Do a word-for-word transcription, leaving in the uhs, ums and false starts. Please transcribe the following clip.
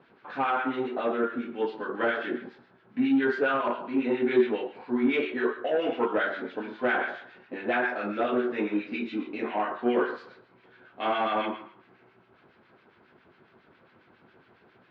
copying other people's progressions. Be yourself, be an individual, create your own progressions from scratch. And that's another thing we teach you in our course. Um,